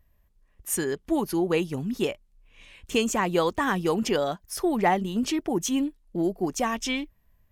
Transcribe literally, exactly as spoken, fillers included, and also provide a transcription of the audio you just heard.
此不足为勇也。天下有大勇者，猝然临之不惊，无故加之。